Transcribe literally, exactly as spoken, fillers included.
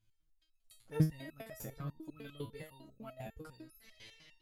that's that. Like I said, I'm, I'm a little bit old on that because